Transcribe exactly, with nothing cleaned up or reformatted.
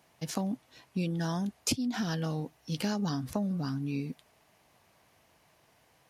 大風，元朗天下路而家橫風橫雨